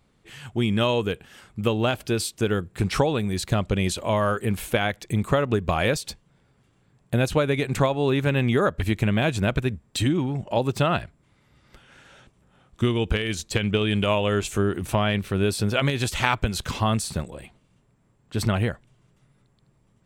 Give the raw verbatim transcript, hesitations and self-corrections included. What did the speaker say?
We know that the leftists that are controlling these companies are, in fact, incredibly biased. And that's why they get in trouble even in Europe, if you can imagine that. But they do all the time. Google pays ten billion dollars for fine for this. And I mean, it just happens constantly. Just not here.